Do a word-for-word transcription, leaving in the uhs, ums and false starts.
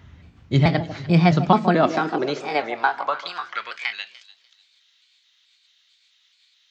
It has, a, it has a portfolio of strong companies and a remarkable team of global talent.